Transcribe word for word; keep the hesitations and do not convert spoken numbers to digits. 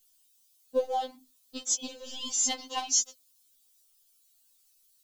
For one, it's U V sanitized.